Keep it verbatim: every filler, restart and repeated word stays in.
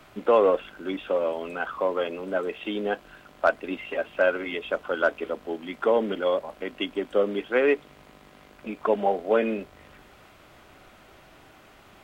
todos, lo hizo una joven, una vecina, Patricia Servi, ella fue la que lo publicó, me lo etiquetó en mis redes, y como buen